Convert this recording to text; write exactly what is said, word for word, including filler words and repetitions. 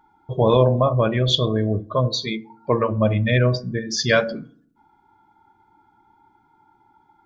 Jugador más valioso de Wisconsin por los Marineros de Seattle.